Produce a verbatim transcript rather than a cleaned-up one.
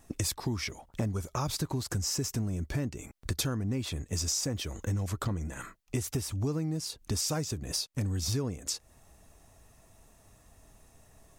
is crucial, and with obstacles consistently impending, determination is essential in overcoming them. It's this willingness, decisiveness, and resilience